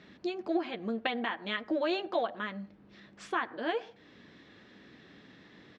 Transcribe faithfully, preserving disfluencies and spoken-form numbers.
ยิ่งกูเห็นมึงเป็นแบบเนี้ยกูก็ยิ่งโกรธมันสัตว์เอ้ย